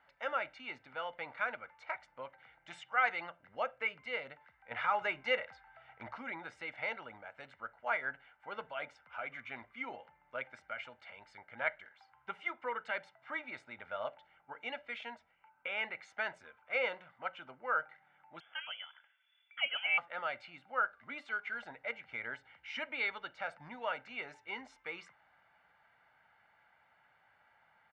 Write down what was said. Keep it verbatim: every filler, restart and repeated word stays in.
M I T is developing kind of a textbook describing what they did and how they did it, including the safe handling methods required for the bike's hydrogen fuel, like the special tanks and connectors. The few prototypes previously developed were inefficient and expensive, and much of the work was off M I T's work. Researchers and educators should be able to test new ideas in space